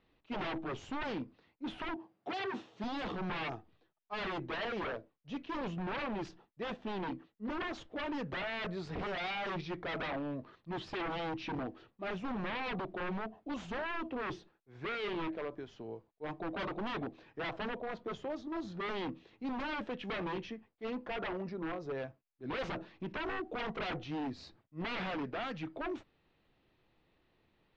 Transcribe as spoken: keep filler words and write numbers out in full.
que não possuem, isso confirma a ideia de que os nomes definem não as qualidades reais de cada um no seu íntimo, mas o modo como os outros veem aquela pessoa. Concorda comigo? É a forma como as pessoas nos veem e não efetivamente quem cada um de nós é. Beleza? Então não contradiz na realidade com